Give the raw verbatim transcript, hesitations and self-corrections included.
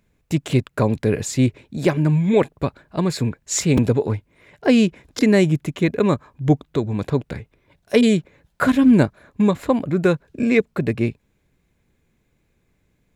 Ticket counter ꯑꯁꯤ ꯌꯥꯝꯅ ꯃꯣꯠꯄ ꯑꯃꯁꯨꯡ ꯁꯦꯡꯗꯕ ꯑꯣꯏ꯫ ꯑꯩ ꯆꯦꯟꯅꯥꯏꯒꯤ ꯇꯤꯀꯦꯠ ꯑꯃ ꯕꯨꯛ ꯇꯧꯕ ꯃꯊꯧ ꯇꯥꯏ, ꯑꯩ ꯀꯔꯝꯅ ꯃꯐꯝ ꯑꯗꯨꯗ ꯂꯦꯞꯀꯗꯒꯦ?